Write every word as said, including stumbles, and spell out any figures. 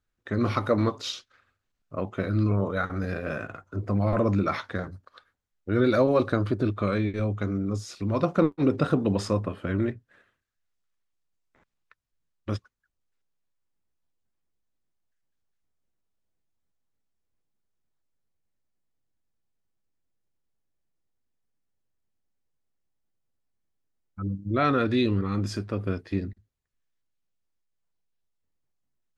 كأنه حكم ماتش، او كأنه يعني انت معرض للأحكام. غير الأول كان فيه تلقائية، وكان الناس الموضوع كان متاخد ببساطة، فاهمني؟ بس. لا، أنا قديم، أنا عندي ستة وتلاتين.